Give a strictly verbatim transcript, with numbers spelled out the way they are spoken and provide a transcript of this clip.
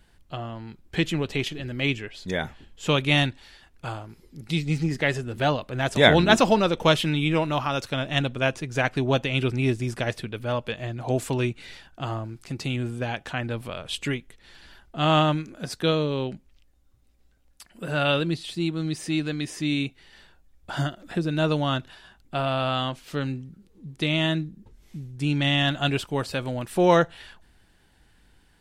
um, pitching rotation in the majors. Yeah. So again, um, these, these guys to develop, and that's a yeah. whole that's a whole nother question. You don't know how that's going to end up, but that's exactly what the Angels need, is these guys to develop it and hopefully um, continue that kind of uh, streak. Um, let's go. Uh, let me see. Let me see. Let me see. Here's another one uh, from Dan D-Man underscore seven one four.